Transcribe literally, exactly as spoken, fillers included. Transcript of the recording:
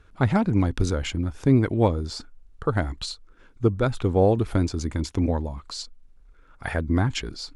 I had in my possession a thing that was, perhaps, the best of all defenses against the Morlocks. I had matches.